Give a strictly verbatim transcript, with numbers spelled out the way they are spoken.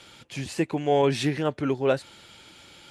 Tu sais comment gérer un peu le relation